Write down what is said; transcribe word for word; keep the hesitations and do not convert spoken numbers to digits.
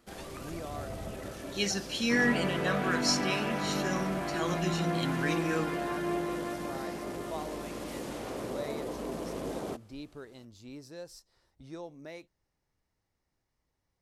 He has appeared in a number of stage, film, television, and radio. Following in the way of Jesus, deeper in Jesus, you'll make